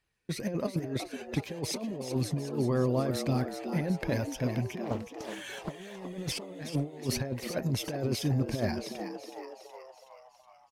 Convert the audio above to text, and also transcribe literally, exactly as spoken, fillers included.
and others to kill some wolves near where livestock and pets have been killed. Minnesota wolves had threatened status in the past.